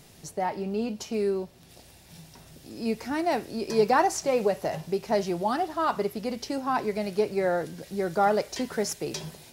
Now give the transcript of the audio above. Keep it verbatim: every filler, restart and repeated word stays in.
is that you need to, you kind of, you, you got to stay with it because you want it hot, but if you get it too hot, you're going to get your, your garlic too crispy.